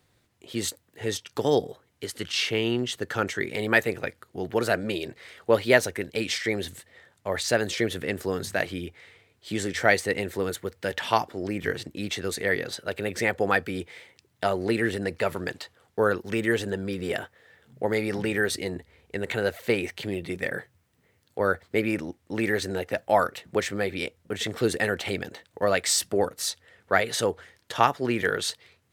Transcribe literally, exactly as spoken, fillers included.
he's his goal is to change the country. And you might think like, well, what does that mean? Well, he has like an eight streams of, or seven streams of influence that he, he usually tries to influence with the top leaders in each of those areas. Like an example might be uh, leaders in the government, or leaders in the media, or maybe leaders in, in the kind of the faith community there, or maybe leaders in like the art, which might be, which includes entertainment or like sports, right? So top leaders